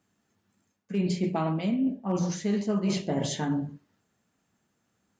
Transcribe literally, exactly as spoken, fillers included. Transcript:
Principalment els ocells el dispersen.